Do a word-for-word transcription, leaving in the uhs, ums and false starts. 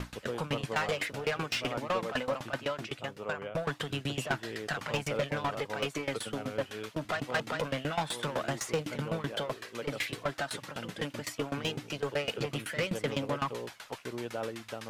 come l'Italia, figuriamoci l'Europa, l'Europa di oggi che è ancora molto divisa tra paesi del nord e paesi del sud. Un paese come il nostro eh, sente molto le difficoltà, soprattutto in questi momenti dove le differenze vengono